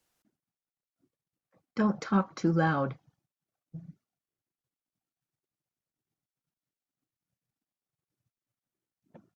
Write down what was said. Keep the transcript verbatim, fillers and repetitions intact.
Don't talk too loud.